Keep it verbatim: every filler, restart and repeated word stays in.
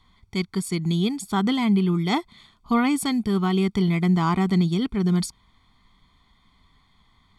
தெற்கு சிட்னியின் சதர்லாண்டில் உள்ள ஹொரைசன் தேவாலயத்தில் நடந்த ஆராதனையில் பிரதமர்